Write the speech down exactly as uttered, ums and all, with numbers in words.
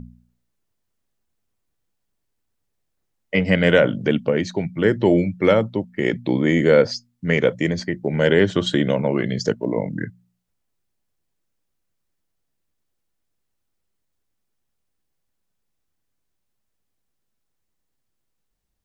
En general, del país completo, un plato que tú digas, mira, tienes que comer eso si no, no viniste a Colombia.